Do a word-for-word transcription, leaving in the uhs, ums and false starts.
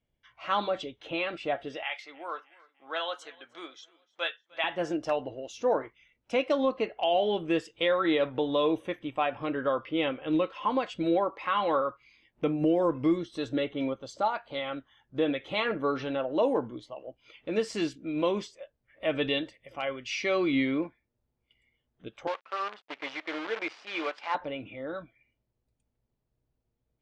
how much a camshaft is actually worth relative to boost. But that doesn't tell the whole story. Take a look at all of this area below fifty-five hundred R P M and look how much more power the more boost is making with the stock cam than the cam version at a lower boost level. And this is most evident if I would show you the torque curves, because you can really see what's happening here.